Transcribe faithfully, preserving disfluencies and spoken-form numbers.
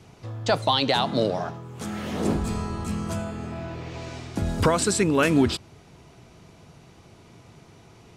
to find out more. Processing language